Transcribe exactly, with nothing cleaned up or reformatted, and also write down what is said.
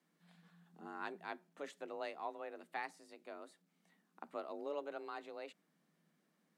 Uh, I, I push the delay all the way to the fastest it goes. I put a little bit of modulation.